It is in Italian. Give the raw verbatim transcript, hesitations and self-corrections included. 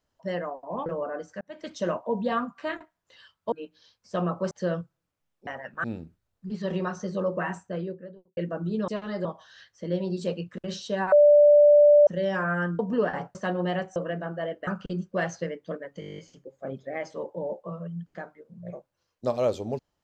però, allora, le scarpette ce l'ho o bianche, o insomma, questo, ma mm. mi sono rimaste solo queste. Io credo che il bambino, se lei mi dice che cresce a tre anni, o bluette, questa numerazione dovrebbe andare bene. Anche di questo eventualmente si può fare il reso o, o il cambio numero. No, allora sono molto